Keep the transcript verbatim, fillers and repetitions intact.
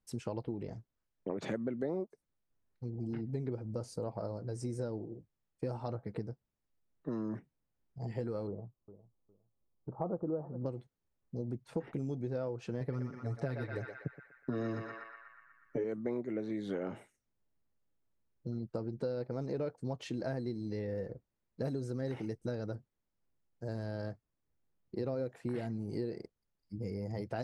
بس مش على طول يعني. بتحب البنج؟ البنج بحبها الصراحة، لذيذة وفيها حركة كده، امم. يعني حلوة أوي يعني. بتحرك الواحد برضه، وبتفك المود بتاعه عشان هي كمان ممتعة جدا. امم. هي البنج لذيذة. مم، طب انت كمان ايه رأيك في ماتش الأهلي اللي الأهلي والزمالك اللي اتلغى ده؟ آه، ايه رأيك فيه يعني؟ إيه... يعني هيتعاد